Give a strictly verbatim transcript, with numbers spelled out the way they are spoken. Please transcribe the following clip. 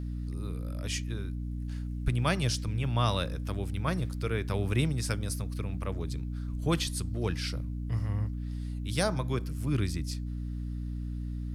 понимание, что мне мало того внимания, которое, того времени совместного, которое мы проводим. Хочется больше. Uh-huh. И я могу это выразить